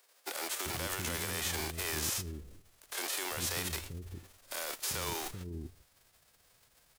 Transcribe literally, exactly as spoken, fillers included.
and food and beverage regulation is consumer safety. Uh, so